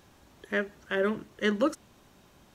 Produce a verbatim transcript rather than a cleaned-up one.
I, I don't, it looks